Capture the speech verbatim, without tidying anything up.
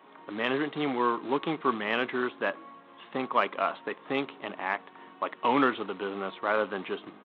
The management team, we're looking for managers that think like us. They think and act like owners of the business rather than just